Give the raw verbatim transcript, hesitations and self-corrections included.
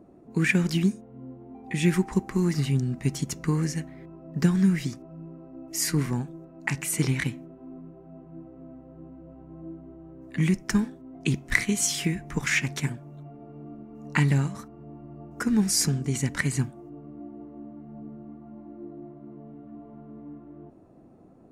Aujourd'hui, je vous propose une petite pause dans nos vies, souvent accélérées. Le temps est précieux pour chacun. Alors, commençons dès à présent.